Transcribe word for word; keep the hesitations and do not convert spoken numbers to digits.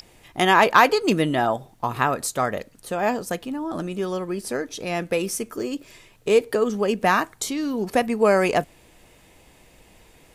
And I, I didn't even know how it started. So I was like, you know what, let me do a little research. And basically, it goes way back to February of